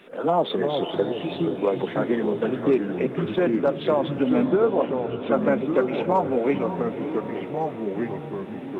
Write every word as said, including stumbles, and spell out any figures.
Là, c'est très difficile quoi, pour changer les mentalités. Et puis cette absence de main-d'œuvre, certains établissements vont rire.